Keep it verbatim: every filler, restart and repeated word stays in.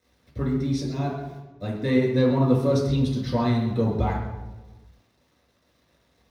pretty decent at. Like they, they're one of the first teams to try and go back